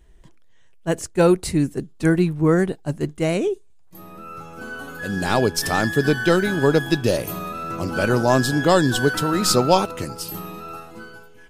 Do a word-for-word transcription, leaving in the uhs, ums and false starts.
Let's go to the dirty word of the day. And now it's time for the dirty word of the day on Better Lawns and Gardens with Teresa Watkins.